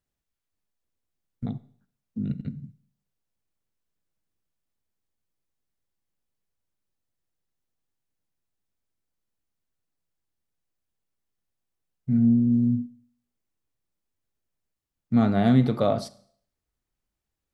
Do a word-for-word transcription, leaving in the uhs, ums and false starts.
まあ、うん。うん。まあ悩みとか